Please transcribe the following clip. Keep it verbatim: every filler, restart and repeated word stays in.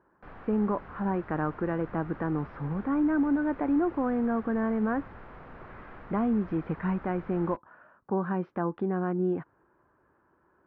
戦後ハワイから送られた豚の壮大な物語の公演が行われます。第二次世界大戦後荒廃した沖縄に